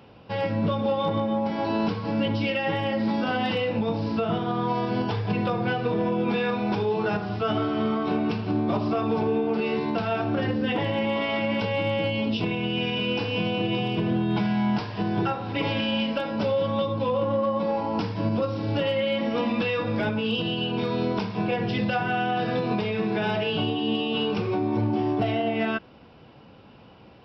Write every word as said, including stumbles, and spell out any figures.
Tão bom sentir essa emoção que toca no meu coração. Nosso amor está presente. A vida colocou você no meu caminho. Quero te dar o meu carinho.